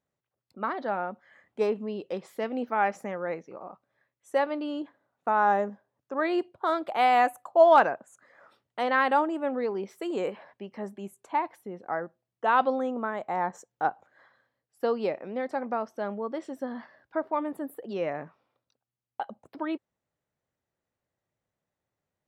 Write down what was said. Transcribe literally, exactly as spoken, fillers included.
My job gave me a seventy-five cent raise, y'all. seventy-five, three punk ass quarters. And I don't even really see it because these taxes are gobbling my ass up. So yeah, and they're talking about some, well, this is a performance, and yeah, uh, three